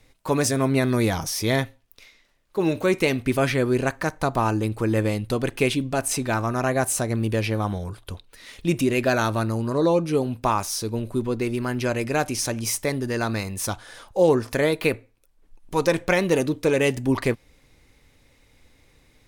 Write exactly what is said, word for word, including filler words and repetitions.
come se non mi annoiassi, eh. Comunque ai tempi facevo il raccattapalle in quell'evento perché ci bazzicava una ragazza che mi piaceva molto. Lì ti regalavano un orologio e un pass con cui potevi mangiare gratis agli stand della mensa, oltre che poter prendere tutte le Red Bull che